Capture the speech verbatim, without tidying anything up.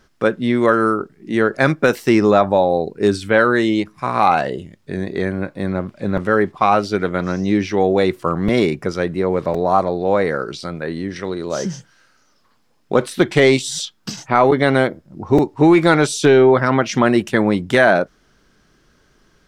but you are your empathy level is very high in in, in a in a very positive and unusual way for me, because I deal with a lot of lawyers and they're usually like, "What's the case? How are we gonna who who are we gonna sue? How much money can we get?"